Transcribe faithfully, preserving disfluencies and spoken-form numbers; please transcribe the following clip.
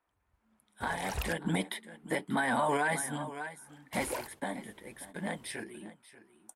I have to admit that my horizon has expanded exponentially.